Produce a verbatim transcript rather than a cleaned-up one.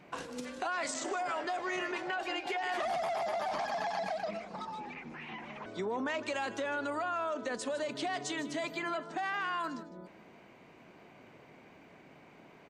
I swear I'll never eat a McNugget again! You won't make it out there on the road. That's why they catch you and take you to the pound.